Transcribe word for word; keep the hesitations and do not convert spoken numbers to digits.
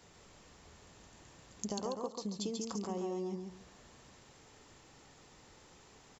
дорога в цунтинском районе